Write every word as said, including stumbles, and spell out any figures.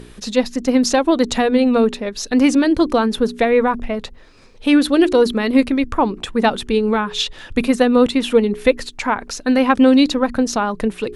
suggested to him several determining motives, and his mental glance was very rapid. He was one of those men who can be prompt without being rash, because their motives run in fixed tracks and they have no need to reconcile conflicting